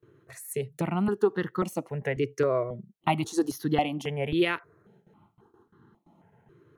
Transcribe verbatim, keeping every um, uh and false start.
Sì. Tornando al tuo percorso, appunto, hai detto hai deciso di studiare ingegneria.